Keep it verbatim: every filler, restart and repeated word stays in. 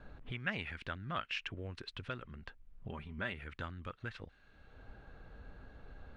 He may have done much towards its development, or he may have done but little.